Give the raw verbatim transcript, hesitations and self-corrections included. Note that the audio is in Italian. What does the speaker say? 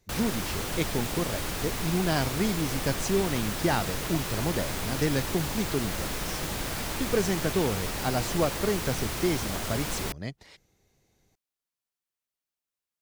giudice e concorrente in una rivisitazione in chiave ultramoderna del conflitto di interessi. Il presentatore, alla sua trentasettesima apparizione,